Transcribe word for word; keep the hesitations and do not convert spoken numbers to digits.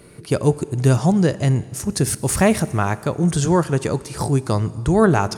je ook de handen en voeten vrij gaat maken om te zorgen dat je ook die groei kan door laten